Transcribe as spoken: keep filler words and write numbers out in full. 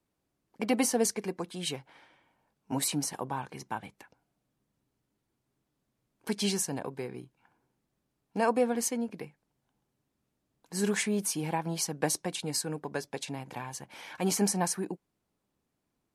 Kdyby se vyskytly potíže, musím se obálky zbavit. Potíže se neobjeví. Neobjevily se nikdy. Vzrušující hra, v níž se bezpečně sunu po bezpečné dráze. Ani jsem se na svůj